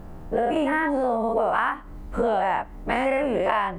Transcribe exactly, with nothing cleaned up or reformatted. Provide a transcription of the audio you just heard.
แล้วปีหน้าคือแบบว่าเผื่อแบบไม่ได้อยู่ด้วยกัน